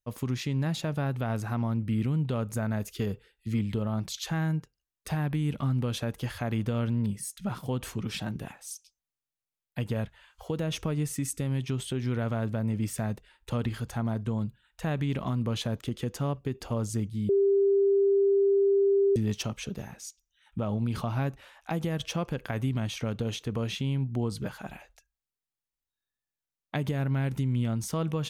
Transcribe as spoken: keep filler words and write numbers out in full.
فروشی نشود و از همان بیرون داد زند که ویلدورانت چند، تعبیر آن باشد که خریدار نیست و خود فروشنده است. اگر خودش پای سیستم جستجو رود و نویسد تاریخ تمدن، تعبیر آن باشد که کتاب به تازگی چاپ شده است و او می‌خواهد اگر چاپ قدیمش را داشته باشیم بز بخرد. اگر مردی میان سال باشد